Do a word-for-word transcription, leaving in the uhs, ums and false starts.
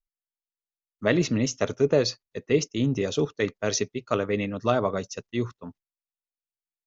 Välisminister tõdes, et Eesti-India suhteid pärsib pikale veninud laevakaitsjate juhtum.